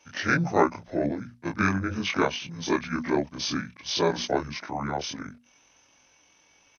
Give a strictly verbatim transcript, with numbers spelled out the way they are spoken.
The king cried Capoli, abandoning his guest and his idea of delicacy to satisfy his curiosity.